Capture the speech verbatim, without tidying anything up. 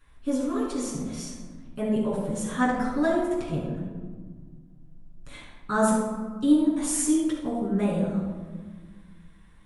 His righteousness in the office had clothed him as in a suit of mail.